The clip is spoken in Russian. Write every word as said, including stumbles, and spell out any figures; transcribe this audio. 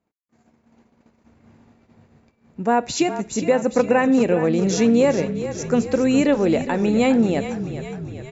Вообще-то тебя запрограммировали инженеры, сконструировали, а меня нет.